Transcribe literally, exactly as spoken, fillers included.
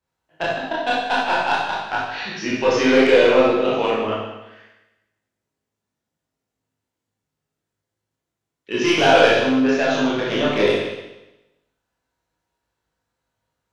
Es imposible que duermas de otra forma. Eh, sí, claro, es un descanso muy pequeño que